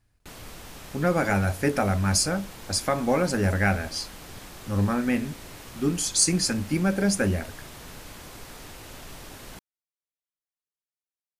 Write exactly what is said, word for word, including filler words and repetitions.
Una vegada feta la massa, es fan boles allargades, normalment d'uns cinc centímetres de llarg.